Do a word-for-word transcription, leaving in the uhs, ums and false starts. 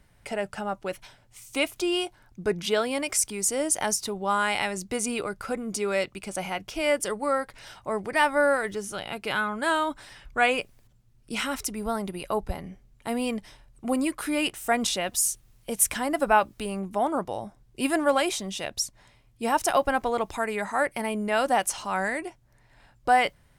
could have come up with fifty bajillion excuses as to why I was busy or couldn't do it because I had kids or work or whatever, or just like, I don't know, right? You have to be willing to be open. I mean, when you create friendships, it's kind of about being vulnerable, even relationships. You have to open up a little part of your heart, and I know that's hard, but